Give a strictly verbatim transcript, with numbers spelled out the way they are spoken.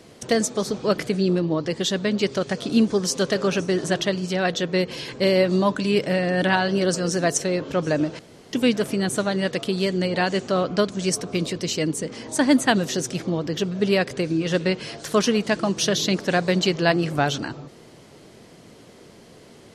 W ten sposób uaktywnimy młodych, że będzie to taki impuls do tego, żeby zaczęli działać, żeby mogli realnie rozwiązywać swoje problemy. Możliwość dofinansowania takiej jednej rady to do dwudziestu pięciu tysięcy. Zachęcamy wszystkich młodych, żeby byli aktywni, żeby tworzyli taką przestrzeń, która będzie dla nich ważna.